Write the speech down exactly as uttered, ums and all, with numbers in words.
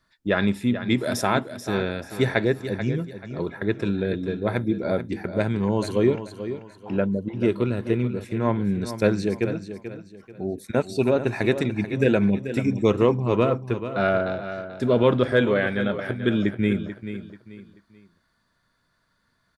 يعني في بيبقى ساعات آه، في حاجات قديمة أو الحاجات اللي اللي الواحد بيبقى بيحبها من وهو صغير، لما بيجي ياكلها تاني بيبقى في نوع من النوستالجيا كده. وفي نفس الوقت الحاجات الجديدة لما بتيجي تجربها بقى بتبقى بتبقى برضو حلوة. يعني أنا بحب الاتنين.